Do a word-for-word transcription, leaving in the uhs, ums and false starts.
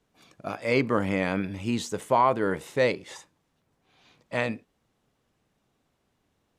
uh, Abraham, he's the father of faith. And